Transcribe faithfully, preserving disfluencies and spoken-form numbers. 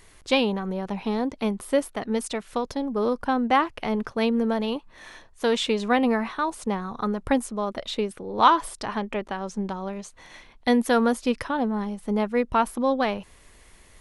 Jane, on the other hand, insists that Mister Fulton will come back and claim the money, so she's renting her house now on the principle that she's lost a hundred thousand dollars, and so must economize in every possible way.